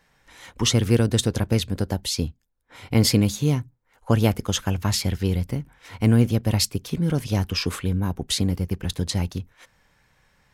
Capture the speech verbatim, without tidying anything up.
που σερβίρονται στο τραπέζι με το ταψί. Εν συνεχεία, χωριάτικος χαλβάς σερβίρεται, ενώ η διαπεραστική μυρωδιά του σουφλιμά που ψήνεται δίπλα στο τζάκι